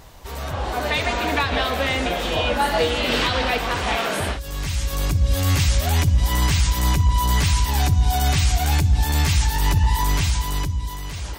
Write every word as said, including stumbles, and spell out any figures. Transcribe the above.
My favourite thing about Melbourne is the alleyway cafes.